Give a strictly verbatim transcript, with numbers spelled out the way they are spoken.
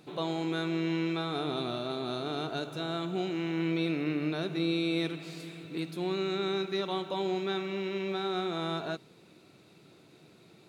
قوما ما أتاهم من نذير لتنذر قوما ما